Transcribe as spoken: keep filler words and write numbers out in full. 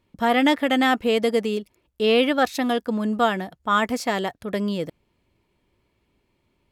ഭരണഘടനാ ഭേദഗതിയിൽ ഏഴ് വർഷങ്ങൾക്ക് മുൻപാണ് പാഠശാല തുടങ്ങിയത്